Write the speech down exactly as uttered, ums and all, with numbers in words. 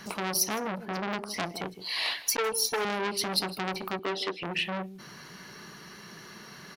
for asylum has been accepted, since uh, victims of political persecution